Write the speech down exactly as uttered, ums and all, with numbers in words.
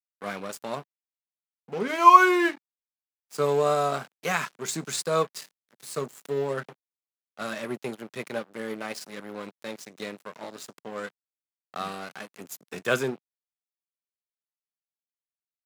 Ryan Westfall. So, uh, yeah, we're super stoked. Episode four. Uh, everything's been picking up very nicely, everyone. Thanks again for all the support. Uh, I, it's, it doesn't